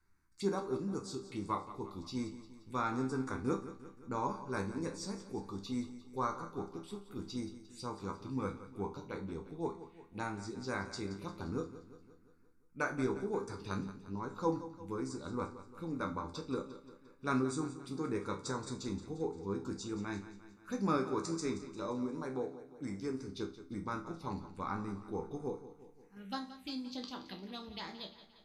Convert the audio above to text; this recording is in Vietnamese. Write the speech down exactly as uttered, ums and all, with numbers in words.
chưa đáp ứng được sự kỳ vọng của cử tri và nhân dân cả nước. Đó là những nhận xét của cử tri qua các cuộc tiếp xúc cử tri sau kỳ họp thứ mười của các đại biểu Quốc hội đang diễn ra trên khắp cả nước. Đại biểu Quốc hội thẳng thắn nói không với dự án luật không đảm bảo chất lượng là nội dung chúng tôi đề cập trong chương trình Quốc hội với cử tri hôm nay. Khách mời của chương trình là ông Nguyễn Mai Bộ, Ủy viên Thường trực Ủy ban Quốc phòng và An ninh của Quốc hội. Vâng, xin trân trọng cảm ơn ông đã nhận